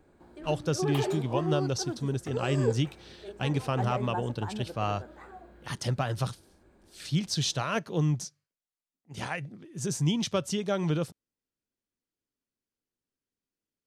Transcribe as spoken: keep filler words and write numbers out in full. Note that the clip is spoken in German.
Auch, dass sie das Spiel gewonnen haben, dass sie zumindest ihren eigenen Sieg eingefahren haben, aber unter dem Strich war ja, Tampa einfach viel zu stark und ja, es ist nie ein Spaziergang, wir dürfen